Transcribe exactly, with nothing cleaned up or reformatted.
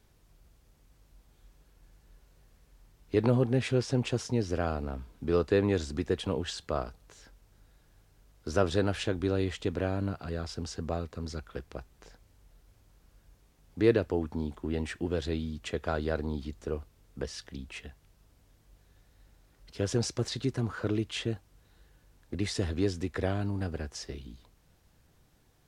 Jednoho dne šel jsem časně z rána. Bylo téměř zbytečno už spát. Zavřena však byla ještě brána a já jsem se bál tam zaklepat. Běda poutníků, jenž u veřejí čeká jarní jitro bez klíče. Chtěl jsem spatřiti tam chrliče, když se hvězdy kránu navracejí.